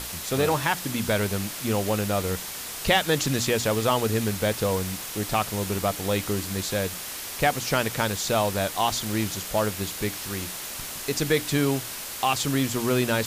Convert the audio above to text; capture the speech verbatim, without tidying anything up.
So they don't have to be better than, you know, one another. Cat mentioned this yesterday. I was on with him and Beto, and we were talking a little bit about the Lakers, and they said Cat was trying to kind of sell that Austin Reeves is part of this big three. It's a big two. Austin Reeves is a really nice